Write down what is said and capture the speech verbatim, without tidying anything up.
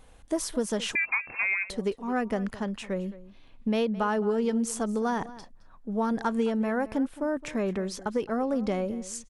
This was a sh to the Oregon Country, made by William Sublette, one of the American fur traders of the early days.